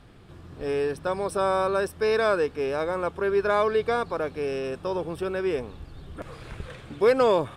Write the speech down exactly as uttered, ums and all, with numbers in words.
Eh, estamos a la espera de que hagan la prueba hidráulica para que todo funcione bien. Bueno,